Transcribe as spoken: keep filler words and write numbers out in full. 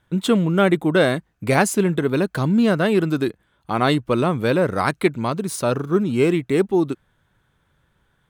கொஞ்சம் முன்னாடி கூட கேஸ் சிலிண்டர் வில கம்மியா தான் இருந்தது, ஆனா இப்பல்லாம் வில ராக்கெட் மாதிரி சர்ர்னு ஏறிட்டே போகுது.